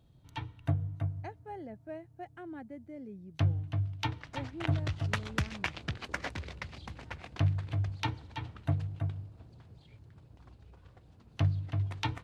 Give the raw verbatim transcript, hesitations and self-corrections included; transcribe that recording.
Eƒe leƒe ƒe amadede le yibɔ. Xexi le le yame.